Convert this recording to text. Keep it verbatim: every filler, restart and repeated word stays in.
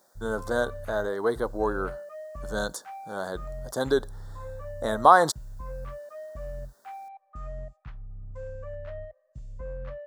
an event at a Wake Up Warrior event that I had attended, and my